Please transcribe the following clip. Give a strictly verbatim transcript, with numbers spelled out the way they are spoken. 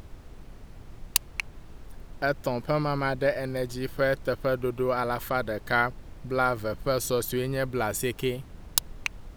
Etɔ̃ ƒe mama ɖe ene dzi ƒe teƒeɖoɖo alafa ɖeka blaeve ƒe sɔsɔe nye blaasiekɛ.